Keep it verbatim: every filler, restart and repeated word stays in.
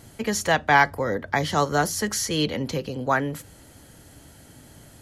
take a step backward, I shall thus succeed in taking one